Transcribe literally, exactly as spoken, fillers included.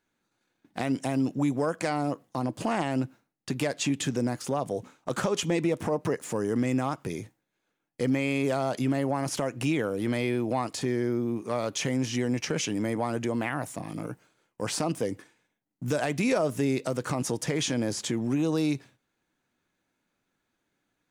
And and we work out on a plan to get you to the next level. A coach may be appropriate for you, may not be. It may uh, you may want to start gear. You may want to uh, change your nutrition. You may want to do a marathon or or something. The idea of the of the consultation is to really